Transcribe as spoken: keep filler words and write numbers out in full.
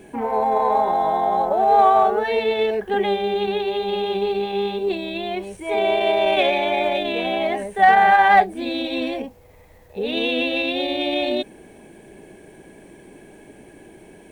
Мови клей все сади.